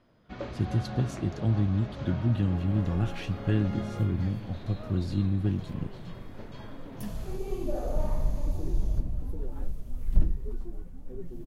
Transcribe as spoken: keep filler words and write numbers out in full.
Cette espèce est endémique de Bougainville dans l'archipel des Salomon en Papouasie-Nouvelle-Guinée.